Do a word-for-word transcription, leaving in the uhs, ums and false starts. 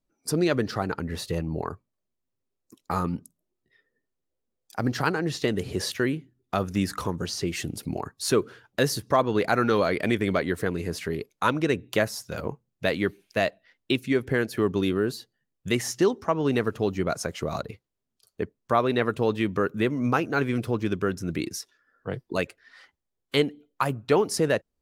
something I've been trying to understand more. Um, I've been trying to understand the history of these conversations more. So this is probably, I don't know anything about your family history. I'm going to guess though, that you're, that if you have parents who are believers, they still probably never told you about sexuality. They probably never told you, bir- they might not have even told you the birds and the bees. Right. Like, and I don't say that